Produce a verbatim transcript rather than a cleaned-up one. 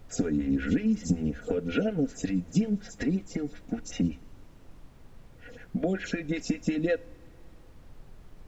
В своей жизни Ходжа Насреддин встретил в пути. Больше десяти лет